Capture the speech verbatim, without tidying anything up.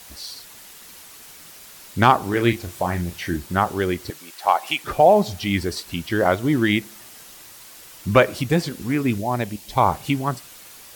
Not really to find the truth, not really to be taught. He calls Jesus teacher, as we read, but he doesn't really want to be taught. He wants